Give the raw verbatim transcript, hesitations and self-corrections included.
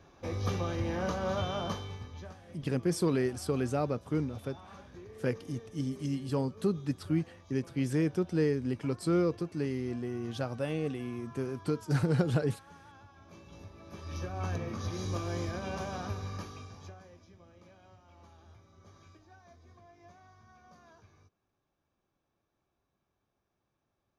Ils grimpaient sur les, sur les arbres à prunes, en fait. Fait qu'ils ils, ils ont tout détruit. Ils détruisaient toutes les, les clôtures, tous les, les jardins, les... De, tout.